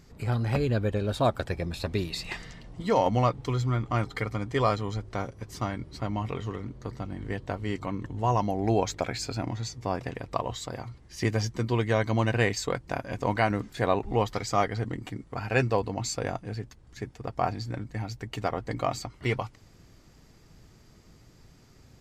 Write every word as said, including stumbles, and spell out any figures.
Ihan Heinävedellä saakka tekemässä biisiä. Joo, mulla tuli semmoinen ainutkertainen tilaisuus, että, että sain, sain mahdollisuuden tota, niin, viettää viikon Valamon luostarissa semmoisessa taiteilijatalossa. Ja siitä sitten tulikin aikamoinen reissu, että, että olen käynyt siellä luostarissa aikaisemminkin vähän rentoutumassa ja, ja sitten sit, tota, pääsin sinne nyt ihan sitten kitaroiden kanssa piipahtamaan.